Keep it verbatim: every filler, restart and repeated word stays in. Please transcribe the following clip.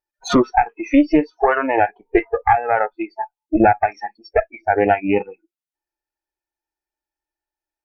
Sus artífices fueron el arquitecto Álvaro Siza y la paisajista Isabel Aguirre.